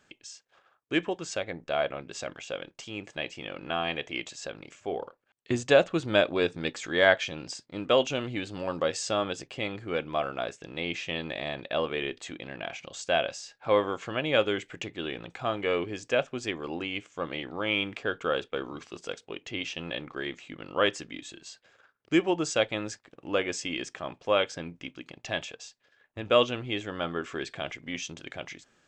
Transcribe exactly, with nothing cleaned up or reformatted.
Leopold the Second died on December seventeenth, nineteen oh nine, at the age of seventy-four. His death was met with mixed reactions. In Belgium, he was mourned by some as a king who had modernized the nation and elevated it to international status. However, for many others, particularly in the Congo, his death was a relief from a reign characterized by ruthless exploitation and grave human rights abuses. Leopold the Second's legacy is complex and deeply contentious. In Belgium, he is remembered for his contribution to the country's